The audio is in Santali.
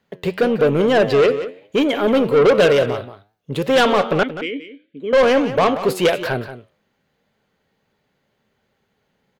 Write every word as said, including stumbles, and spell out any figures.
ᱴᱷᱤᱠᱟᱹᱱ ᱵᱟᱹᱱᱩᱧᱟ ᱡᱮ ᱤᱧ ᱟᱢᱤᱧ ᱜᱚᱲᱚ ᱫᱟᱲᱮᱭᱟᱢᱟ ᱡᱩᱫᱤ ᱟᱢ ᱟᱯᱱᱟᱨ ᱛᱮ ᱜᱚᱲᱚ ᱮᱢ ᱵᱟᱢ ᱠᱩᱥᱤᱭᱟᱜ ᱠᱷᱟᱱ।